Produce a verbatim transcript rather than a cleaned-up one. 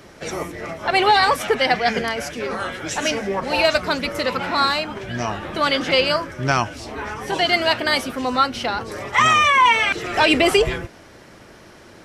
I mean, what else could they have weaponized you? I mean, were you ever convicted of a crime? No. Thrown in jail? No. So they didn't recognize you from a mugshot? No. Are you busy?